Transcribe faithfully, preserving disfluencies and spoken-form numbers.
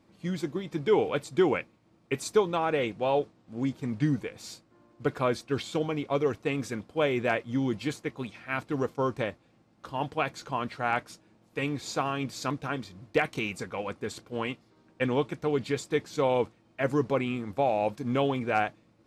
Hughes agreed to do it. Let's do it. It's still not a, well, we can do this, because there's so many other things in play that you logistically have to refer to complex contracts, things signed sometimes decades ago at this point, and look at the logistics of everybody involved, knowing that